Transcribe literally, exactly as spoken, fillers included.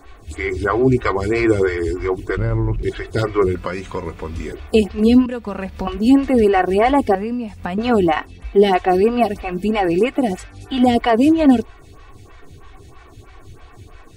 que es la única manera de, de obtenerlo es estando en el país correspondiente. Es miembro correspondiente de la Real Academia Española, la Academia Argentina de Letras y la Academia Norteamericana.